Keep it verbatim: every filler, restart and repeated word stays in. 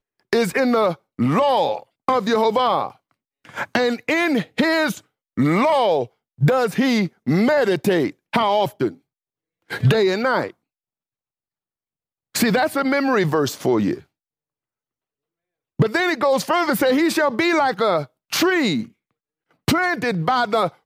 is in the law of Jehovah, and in his law does he meditate. How often? Day and night. See, that's a memory verse for you. But then it goes further, say, he shall be like a tree planted by the